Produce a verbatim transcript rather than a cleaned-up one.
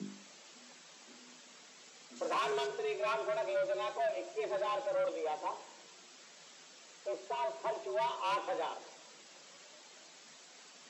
प्रधानमंत्री ग्राम सड़क योजना को इक्कीस हजार करोड़ दिया था, इस साल खर्च हुआ आठ हजार।